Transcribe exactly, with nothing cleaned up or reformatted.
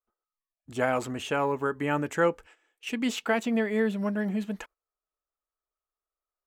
Giles and Michelle over at Beyond the Trope should be scratching their ears and wondering who's been talking.